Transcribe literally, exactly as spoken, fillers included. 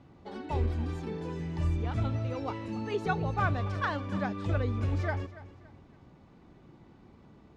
冒金星邪横溜啊，被小伙伴们搀扶着去了医务室。